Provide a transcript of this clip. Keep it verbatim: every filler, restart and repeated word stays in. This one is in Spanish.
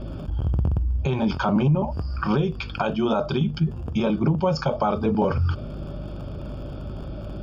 En el camino, Rick ayuda a Trip y al grupo a escapar de Borg.